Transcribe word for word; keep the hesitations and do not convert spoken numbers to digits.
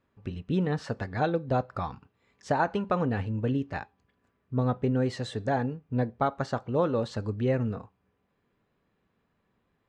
Pilipinas sa tagalog dot com. Sa ating pangunahing balita, mga Pinoy sa Sudan nagpapasaklolo sa gobyerno.